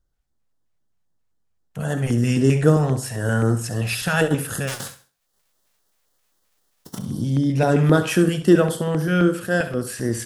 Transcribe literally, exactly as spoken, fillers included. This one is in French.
Ouais, mais il est élégant, c'est un, c'est un shy, frère. Il a une maturité dans son jeu, frère. C'est